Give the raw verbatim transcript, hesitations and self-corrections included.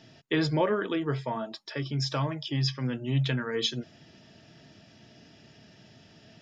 It is moderately refined, taking styling cues from the new generation